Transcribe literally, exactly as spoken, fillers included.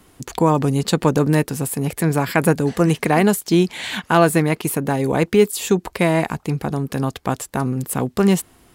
alebo niečo podobné, to zase nechcem zachádzať do úplných krajností, ale zemiaky sa dajú aj piecť v šupke a tým pádom ten odpad tam sa úplne